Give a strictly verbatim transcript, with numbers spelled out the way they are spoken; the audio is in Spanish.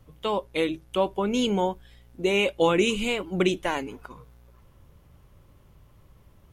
el topónimo de origen británico.